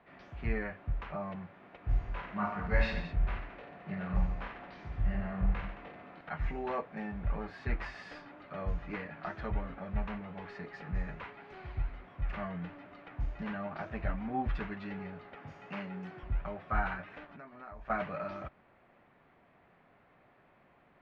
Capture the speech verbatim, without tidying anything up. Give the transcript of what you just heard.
hear um, my progression, you know. And um, I flew up in oh six of, yeah, October or November of oh six, and then, um, you know, I think I moved to Virginia in oh five. No, no, not oh five, but uh.